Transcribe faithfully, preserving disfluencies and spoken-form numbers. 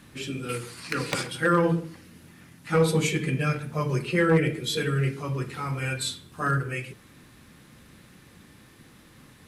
In the Carroll Times Herald, council should conduct a public hearing and consider any public comments prior to making